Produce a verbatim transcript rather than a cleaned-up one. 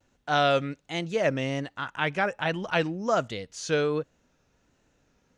Um, and yeah, man, I, I got it. I, I loved it. So